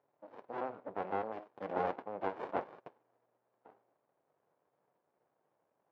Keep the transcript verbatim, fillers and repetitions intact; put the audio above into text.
übernehmen die Leitung der Stadt.